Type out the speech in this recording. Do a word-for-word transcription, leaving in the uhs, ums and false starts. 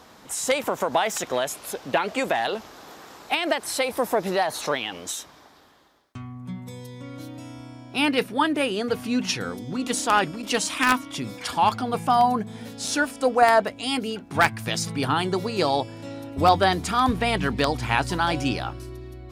It's safer for bicyclists, dankjewel wel, and that's safer for pedestrians. And if one day in the future we decide we just have to talk on the phone, surf the web, and eat breakfast behind the wheel, well then Tom Vanderbilt has an idea.